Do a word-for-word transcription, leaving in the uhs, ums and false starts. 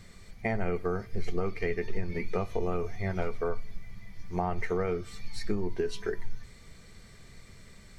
Hanover is located in the Buffalo-Hanover-Montrose School District.